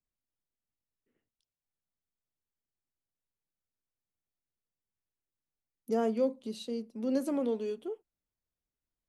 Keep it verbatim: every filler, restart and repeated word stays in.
Ya yok ki şey, bu ne zaman oluyordu?